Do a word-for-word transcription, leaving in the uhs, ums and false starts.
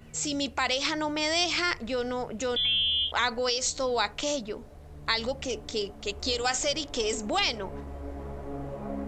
Si mi pareja no me deja, yo no, yo hago esto o aquello. Algo que, que, que quiero hacer y que es bueno.